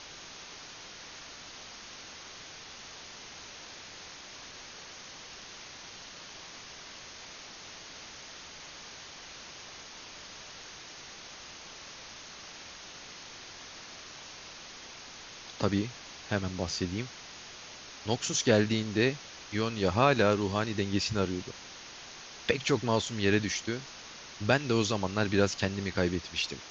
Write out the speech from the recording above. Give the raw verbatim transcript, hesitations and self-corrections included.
Tabii hemen bahsedeyim. Noxus geldiğinde Ionia hala ruhani dengesini arıyordu. Pek çok masum yere düştü. Ben de o zamanlar biraz kendimi kaybetmiştim.